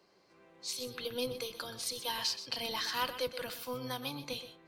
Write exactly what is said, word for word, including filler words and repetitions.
Simplemente consigas relajarte profundamente